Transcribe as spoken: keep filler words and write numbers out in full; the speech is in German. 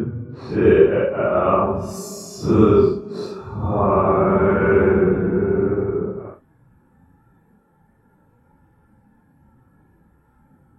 Der erste Teil.